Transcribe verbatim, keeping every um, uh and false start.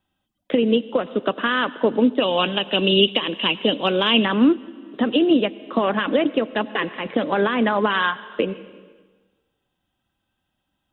คลินิกกวดสุขภาพครบวงจรแล้วก็มีการขายเครื่องออนไลน์นำทำอีนี่อยากขอถามเรื่องเกี่ยวกับการขายเครื่องออนไลน์เนาะว่าเป็น